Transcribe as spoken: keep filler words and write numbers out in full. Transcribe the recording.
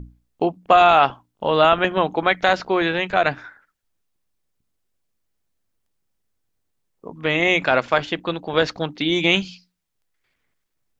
Opa! Olá, meu irmão. Como é que tá as coisas, hein, cara? Tô bem, cara. Faz tempo que eu não converso contigo, hein?